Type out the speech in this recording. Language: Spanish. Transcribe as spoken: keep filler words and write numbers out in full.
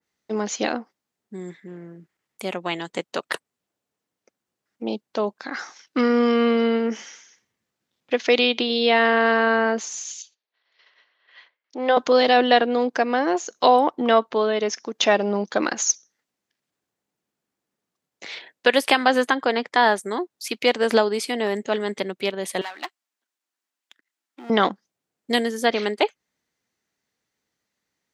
demasiado. Ujú. Pero bueno, te toca. Me toca. Mm, ¿preferirías no poder hablar nunca más o no poder escuchar nunca más? Pero es que ambas están conectadas, ¿no? Si pierdes la audición, eventualmente no pierdes el habla. No, No necesariamente.